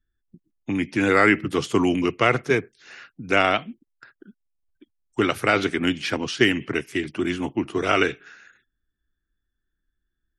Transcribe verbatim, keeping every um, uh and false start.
un itinerario piuttosto lungo e parte da quella frase che noi diciamo sempre, che il turismo culturale